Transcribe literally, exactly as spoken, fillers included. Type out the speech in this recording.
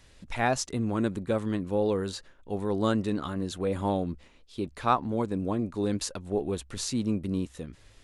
passed in one of the government volors over London on his way home. He had caught more than one glimpse of what was proceeding beneath him.